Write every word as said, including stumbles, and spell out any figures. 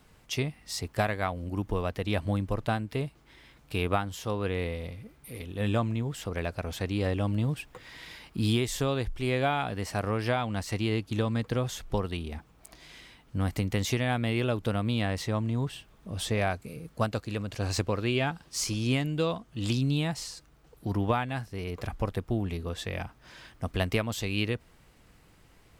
Se carga un grupo de baterías muy importante que van sobre el, el ómnibus, sobre la carrocería del ómnibus, y eso despliega, desarrolla una serie de kilómetros por día. Nuestra intención era medir la autonomía de ese ómnibus, o sea, cuántos kilómetros hace por día, siguiendo líneas urbanas de transporte público. O sea, nos planteamos seguir